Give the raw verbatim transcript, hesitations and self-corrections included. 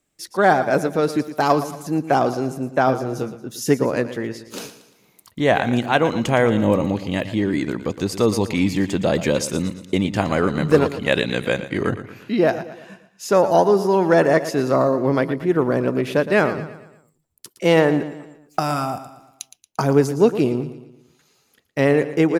grab as opposed to thousands and thousands and thousands of, of single entries. Yeah, I mean, I don't entirely know what I'm looking at here either, but this does look easier to digest than any time I remember then, looking at it in Event Viewer. Yeah. So all those little red X's are when my computer randomly shut down. And uh, I was looking, and it was